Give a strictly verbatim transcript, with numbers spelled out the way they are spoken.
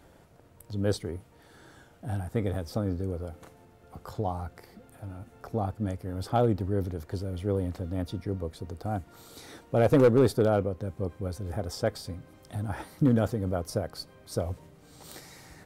It's a mystery. And I think it had something to do with a, a clock and a clockmaker. It was highly derivative because I was really into Nancy Drew books at the time. But I think what really stood out about that book was that it had a sex scene, and I knew nothing about sex. So